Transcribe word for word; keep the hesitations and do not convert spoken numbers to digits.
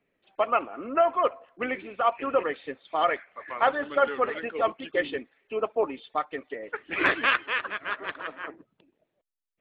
But no, no good. Will it is up to the racist, Farek. I will start for this application to the police fucking case.